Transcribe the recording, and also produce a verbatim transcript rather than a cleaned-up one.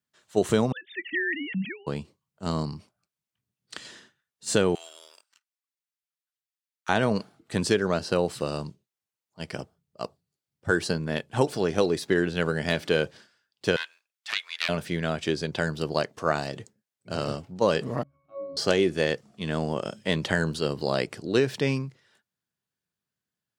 fulfillment, security, and joy. Um, so I don't consider myself um, like a, a person that hopefully Holy Spirit is never going to have to to take me down a few notches in terms of like pride. Uh, but right. I will say that, you know, uh, in terms of like lifting,